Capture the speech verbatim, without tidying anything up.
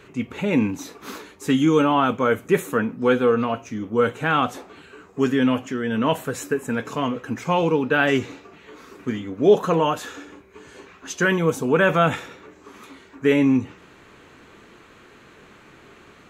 depends. So you and I are both different, whether or not you work out, whether or not you're in an office that's in a climate controlled all day, whether you walk a lot, strenuous or whatever, then